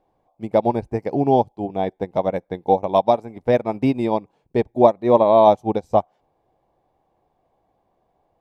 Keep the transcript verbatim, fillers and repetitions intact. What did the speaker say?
mikä monesti ehkä unohtuu näiden kavereiden kohdalla, varsinkin Fernandinho on Pep Guardiolalla alaisuudessa